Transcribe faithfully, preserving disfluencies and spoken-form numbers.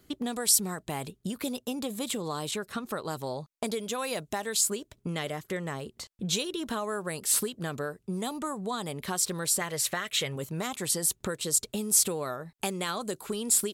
Sleep Number Smart Bed. You can individualize your comfort level and enjoy a better sleep night after night. J D Power ranks Sleep Number number one in customer satisfaction with mattresses purchased in-store. And now the Queen Sleep